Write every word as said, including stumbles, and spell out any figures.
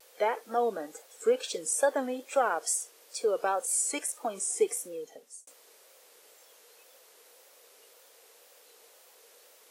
That moment, friction suddenly drops to about six point six newtons.